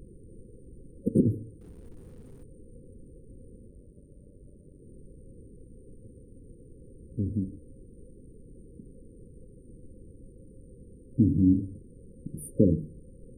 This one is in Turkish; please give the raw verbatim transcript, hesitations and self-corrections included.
Hı hı. Hı hı. İşte.